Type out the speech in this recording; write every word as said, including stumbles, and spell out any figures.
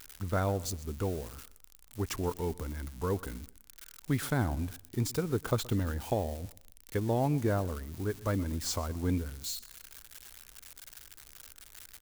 valves of the door, which were open and broken, we found, instead of the customary hall, a long gallery lit by many side windows.